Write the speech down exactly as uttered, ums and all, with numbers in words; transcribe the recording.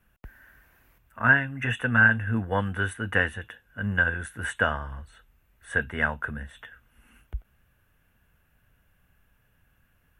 "I am just a man who wanders the desert and knows the stars," said the alchemist.